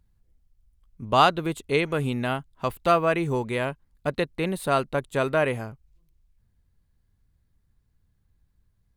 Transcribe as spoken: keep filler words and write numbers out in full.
ਬਾਅਦ ਵਿੱਚ ਇਹ ਮਹੀਨਾ ਹਫ਼ਤਾਵਾਰੀ ਹੋ ਗਿਆ ਅਤੇ ਤਿੰਨ ਸਾਲ ਤੱਕ ਚੱਲਦਾ ਰਿਹਾ।